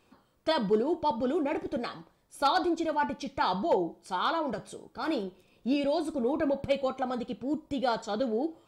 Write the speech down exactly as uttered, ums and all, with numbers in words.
క్లబ్బులు పబ్బులు నడుపుతున్నాం. సాధించిన వాటి చిట్టా అబ్బో చాలా ఉండొచ్చు. కానీ ఈ రోజుకు నూట ముప్పై కోట్ల మందికి పూర్తిగా చదువు,